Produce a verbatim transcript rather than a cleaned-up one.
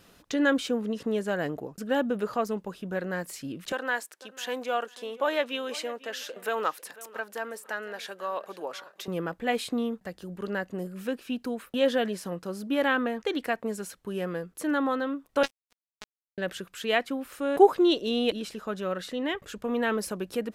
Czy nam się w nich nie zalęgło? Z gleby wychodzą po hibernacji ciornastki, przędziorki, pojawiły się też wełnowce. Sprawdzamy stan naszego podłoża. Czy nie ma pleśni, takich brunatnych wykwitów? Jeżeli są, to zbieramy, delikatnie zasypujemy cynamonem. To lepszych przyjaciół w kuchni i jeśli chodzi o rośliny, przypominamy sobie, kiedy